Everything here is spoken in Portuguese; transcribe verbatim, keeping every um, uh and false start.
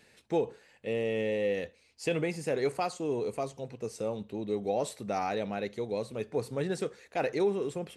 Pô, é, sendo bem sincero, eu faço, eu faço computação, tudo, eu gosto da área, é uma área que eu gosto, mas, pô, imagina se eu. Cara, eu sou uma pessoa